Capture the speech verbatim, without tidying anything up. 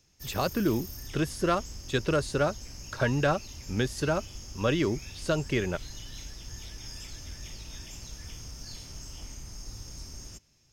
ఝాతులు త్రిశ్ర, చతురస్ర, ఖండ, మిశ్ర మరియు సంకీర్ణ.